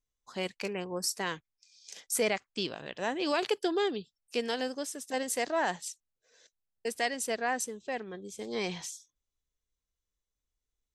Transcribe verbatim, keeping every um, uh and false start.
Mujer que le gusta ser activa, ¿verdad? Igual que tu mami, que no les gusta estar encerradas. Estar encerradas se enferman, dicen ellas.